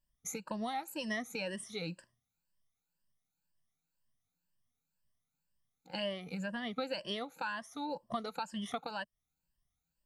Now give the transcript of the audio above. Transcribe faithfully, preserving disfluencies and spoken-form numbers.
Se como é assim, né? Se é desse jeito. É, exatamente. Pois é, eu faço, quando eu faço de chocolate,